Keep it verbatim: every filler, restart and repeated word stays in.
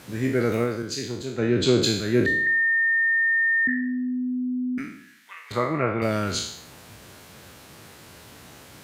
Decibel a través del seis ochenta y ocho ochenta y ocho. Algunas de las